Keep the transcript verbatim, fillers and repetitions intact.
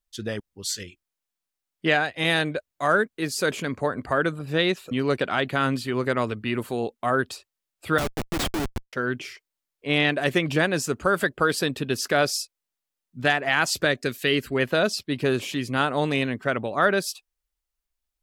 today. We'll see. Yeah. And art is such an important part of the faith. You look at icons, you look at all the beautiful art throughout the history of the church. And I think Jen is the perfect person to discuss that aspect of faith with us, because she's not only an incredible artist,